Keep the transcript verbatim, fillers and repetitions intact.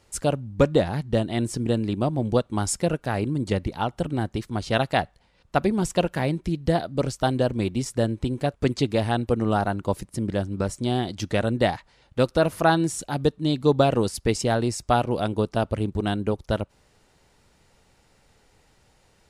Masker bedah dan N sembilan puluh lima membuat masker kain menjadi alternatif masyarakat. Tapi masker kain tidak berstandar medis dan tingkat pencegahan penularan covid sembilan belas-nya juga rendah. dokter Frans Abednego Barus, spesialis paru anggota Perhimpunan Dokter